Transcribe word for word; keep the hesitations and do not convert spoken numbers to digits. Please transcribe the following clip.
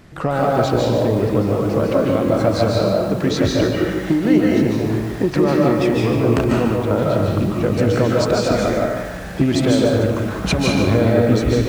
Cry out, this is the thing with one that was I talked about, because uh, the preceptor, he leads, and throughout the ancient world, and Roman times, there was called the Stasiar. He would stand there, someone would hand a piece of paper